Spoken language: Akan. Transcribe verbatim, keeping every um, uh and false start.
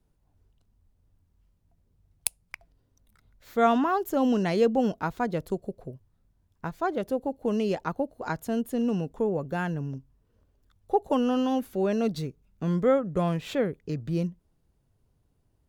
Fra ɔmantam mu na yɛbɛhu Afadjato Koko. Afadjato Koko no yɛ akoko atenten no mu koro wɔ Ghana mu. Koko no no mfoe no gye mber dɔnhwer ebien.